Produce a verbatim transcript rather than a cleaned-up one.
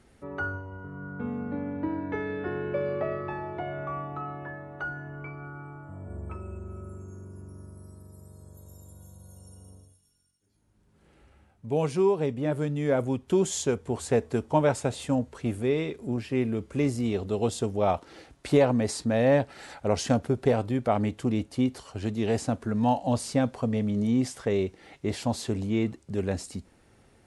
Bonjour et bienvenue à vous tous pour cette conversation privée où j'ai le plaisir de recevoir Pierre Messmer. Alors je suis un peu perdu parmi tous les titres, je dirais simplement ancien Premier ministre et, et chancelier de l'Institut.